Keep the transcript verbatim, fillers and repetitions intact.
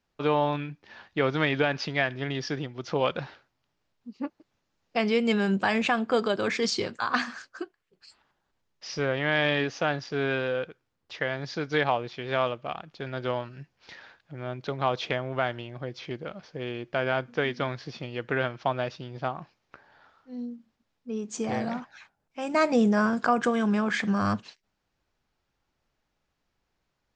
中有这么一段情感经历是挺不错的。感觉你们班上个个都是学霸。是因为算是全市最好的学校了吧，就那种可能中考前五百名会去的，所以大家对这种事情也不是很放在心上。嗯，理解对，了。哎，那你呢？高中有没有什么